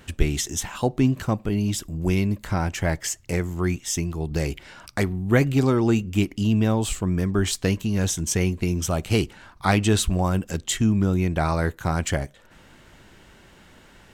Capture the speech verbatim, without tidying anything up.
base is helping companies win contracts every single day. I regularly get emails from members thanking us and saying things like, hey, I just won a two million dollars contract.